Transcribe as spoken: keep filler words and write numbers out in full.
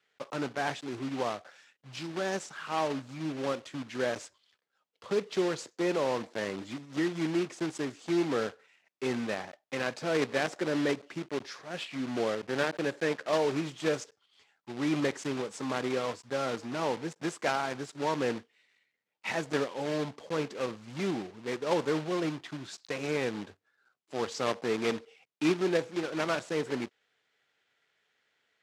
unabashedly who you are. Dress how you want to dress. Put your spin on things. You, your unique sense of humor in that. And I tell you, that's going to make people trust you more. They're not going to think, oh, he's just remixing what somebody else does. No, this this guy, this woman has their own point of view. They, oh, they're willing to stand for something. And even if, you know, and I'm not saying it's going to be